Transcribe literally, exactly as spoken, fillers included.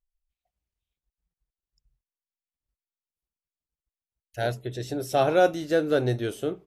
Ters köşe. Şimdi Sahra diyeceğim zannediyorsun.